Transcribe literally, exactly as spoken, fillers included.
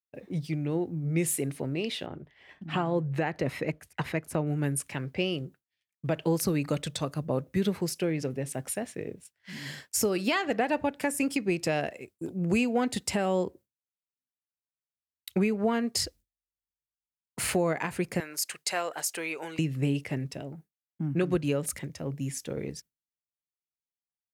you know, misinformation, how that affects affects a woman's campaign. But also we got to talk about beautiful stories of their successes. Mm. So yeah, the Dada Podcast Incubator, we want to tell, we want for Africans to tell a story only they can tell. Mm-hmm. Nobody else can tell these stories.